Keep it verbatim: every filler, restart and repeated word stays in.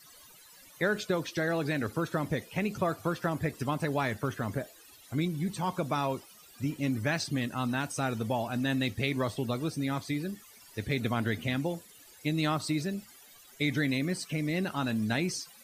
Eric Stokes, Jair Alexander, first-round pick. Kenny Clark, first-round pick. Devontae Wyatt, first-round pick. I mean, you talk about the investment on that side of the ball. And then they paid Russell Douglas in the offseason. They paid Devondre Campbell in the offseason. Adrian Amos came in on a nice